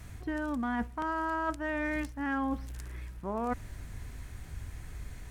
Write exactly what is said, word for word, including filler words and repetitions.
to my Father's house, for